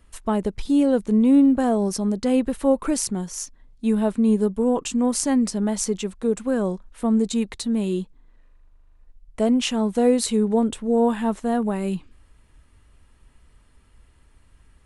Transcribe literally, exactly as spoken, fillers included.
by the peal of the noon bells on the day before Christmas, you have neither brought nor sent a message of goodwill from the Duke to me. Then shall those who want war have their way.